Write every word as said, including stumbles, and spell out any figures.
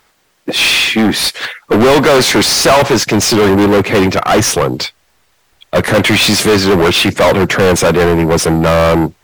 Shoot. Will Goes herself is considering relocating to Iceland, a country she's visited where she felt her trans identity was a non